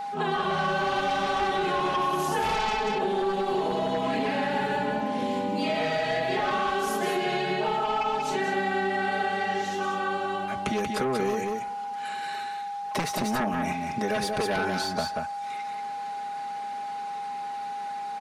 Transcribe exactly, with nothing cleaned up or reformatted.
Pietro è testimone della speranza